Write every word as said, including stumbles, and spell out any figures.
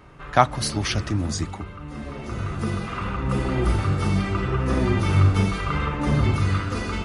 Kako slušati muziku.